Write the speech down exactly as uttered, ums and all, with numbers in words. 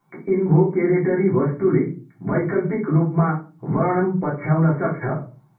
इन्भोकेटरी वस्तुले वैकल्पिक रूपमा वर्णन पछ्याउन सक्छ।